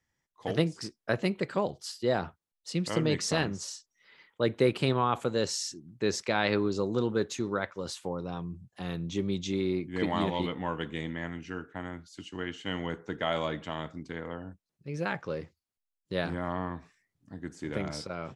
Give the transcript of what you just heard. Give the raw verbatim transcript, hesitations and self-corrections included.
Colts? I think I think the Colts. Yeah, seems that to make sense. sense. Like they came off of this this guy who was a little bit too reckless for them, and Jimmy G. They could, want a little he, bit more of a game manager kind of situation with the guy like Jonathan Taylor. Exactly. Yeah. Yeah, I could see that. I think so.